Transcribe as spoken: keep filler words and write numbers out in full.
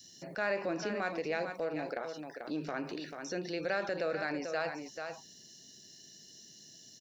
care conțin material pornografic infantil. Sunt livrate de organizații